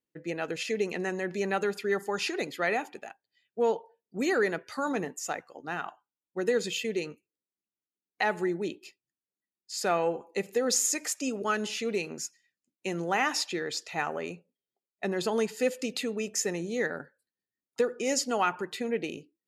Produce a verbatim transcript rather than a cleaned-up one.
there'd be another shooting, and then there'd be another three or four shootings right after that. Well, we are in a permanent cycle now where there's a shooting every week. So if there were sixty-one shootings in last year's tally, and there's only fifty-two weeks in a year, there is no opportunity